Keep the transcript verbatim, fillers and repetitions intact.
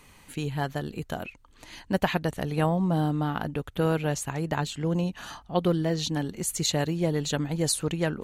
في هذا الإطار. نتحدث اليوم مع الدكتور سعيد عجلوني، عضو اللجنة الاستشارية للجمعية السورية